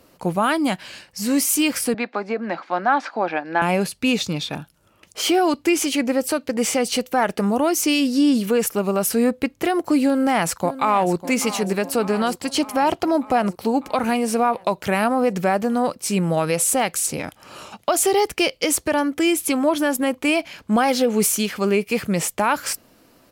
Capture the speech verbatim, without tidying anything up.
З усіх собі подібних вона, схоже, найуспішніша. Ще у тисяча дев'ятсот п'ятдесят четвертому році їй висловила свою підтримку ЮНЕСКО, а у тисяча дев'ятсот дев'яносто четвертому Пен-клуб організував окремо відведену цій мові секцію. Осередки есперантистів можна знайти майже в усіх великих містах